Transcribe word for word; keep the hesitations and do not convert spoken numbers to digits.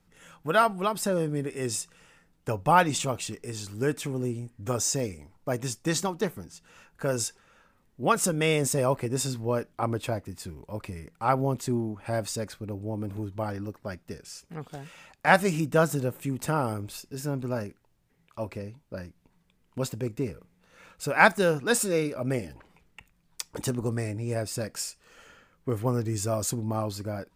What I'm what I'm saying is the body structure is literally the same. Like there's there's no difference. Because once a man say, okay, this is what I'm attracted to. Okay, I want to have sex with a woman whose body looks like this. Okay. After he does it a few times, it's gonna be like, okay, like, what's the big deal? So after, let's say a man, a typical man, he has sex with one of these uh, supermodels that got